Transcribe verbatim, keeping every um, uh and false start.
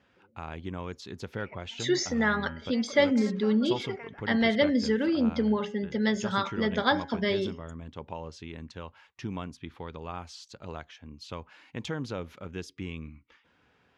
Uh, you know, it's it's a fair question, Susna um, but timsal let's let's ندونيث also p- put in أما ذا perspective مزروي uh, نتمورث that Justin نتمزغة Trudeau didn't لدغا come up with his القبايل environmental policy until two months before the last election. So, in terms of of this being